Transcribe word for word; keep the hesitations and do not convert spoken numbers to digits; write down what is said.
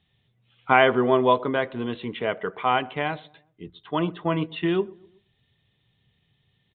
Hi, everyone. Welcome back to the Missing Chapter podcast. It's twenty twenty-two.